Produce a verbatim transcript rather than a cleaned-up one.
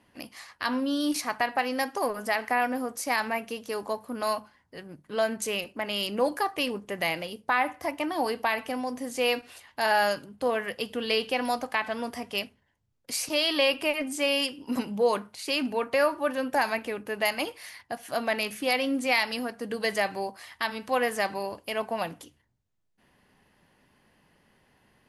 আমি সাঁতার পারি না তো, যার কারণে হচ্ছে আমাকে কেউ কখনো লঞ্চে মানে নৌকাতেই উঠতে দেয় না। এই পার্ক থাকে না, ওই পার্কের মধ্যে যে আহ, তোর একটু লেকের মতো কাটানো থাকে, সেই লেকের যে বোট, সেই বোটেও পর্যন্ত আমাকে উঠতে দেয় নাই। আহ, মানে ফিয়ারিং যে আমি হয়তো ডুবে যাব, আমি পড়ে যাব, এরকম আর কি।